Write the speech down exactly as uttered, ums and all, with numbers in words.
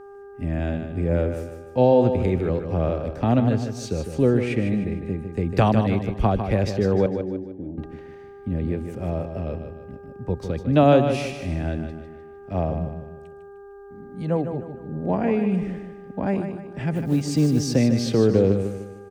And we have all the behavioral uh, economists uh, flourishing. They, they, they dominate the podcast airway. You know, you have uh, uh, books like Nudge, and um, you know, why why haven't we seen the same sort of